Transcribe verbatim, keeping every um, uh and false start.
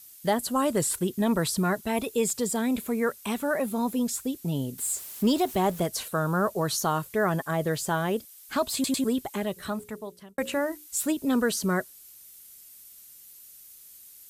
That's why the Sleep Number Smart Bed is designed for your ever-evolving sleep needs. Need a bed that's firmer or softer on either side? Helps you sleep at a comfortable temperature? Sleep Number Smart